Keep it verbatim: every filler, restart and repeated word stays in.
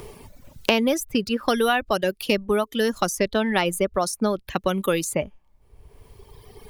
এনে স্থিতি সলোৱাৰ পদক্ষেপবোৰক লৈ সচেতন ৰাইজে প্ৰশ্ন উত্থাপন কৰিছে।